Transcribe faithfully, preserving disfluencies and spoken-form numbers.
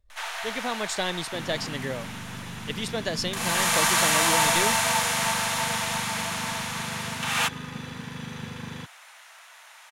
Think of how much time you spent texting a girl. If you spent that same time focused on what you want to do,